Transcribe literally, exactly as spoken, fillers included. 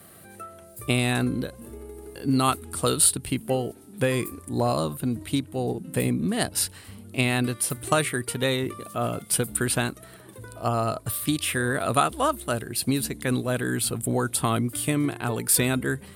and not close to people they love and people they miss. And it's a pleasure today uh, to present uh, a feature about love letters, music and letters of wartime Kim Alexander.